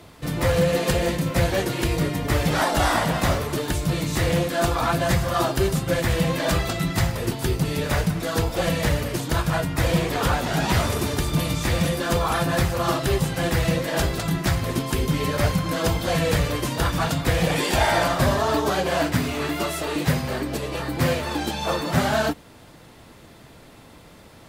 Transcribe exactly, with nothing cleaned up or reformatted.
وين بلدي وين أرض مشينا وعلى تراب بنينا الجديرتنا وغير ما حبينا على أرض مشينا وعلى تراب بنينا الجديرتنا وغير ما حبينا ولا في فصيلة من الوين حبها